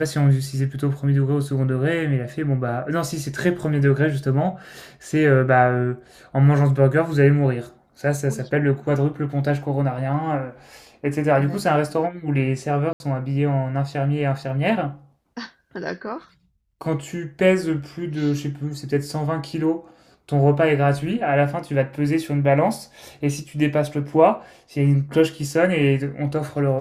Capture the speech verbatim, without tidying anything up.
sais pas si, on, si c'est plutôt au premier degré ou au second degré, mais il a fait, bon bah, non si c'est très premier degré justement, c'est euh, bah, euh, en mangeant ce burger vous allez mourir. Ça, ça oui. s'appelle le quadruple pontage coronarien, euh, et cetera. Du coup c'est un restaurant où les serveurs sont habillés en infirmiers et infirmières. Ah, d'accord. Quand tu pèses plus de, je sais plus, c'est peut-être cent vingt kilos, ton repas est gratuit. À la fin tu vas te peser sur une balance, et si tu dépasses le poids, il y a une cloche qui sonne et on t'offre le repas.